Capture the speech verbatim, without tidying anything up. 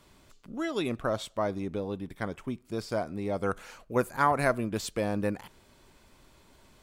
really impressed by the ability to kind of tweak this, that, and the other without having to spend an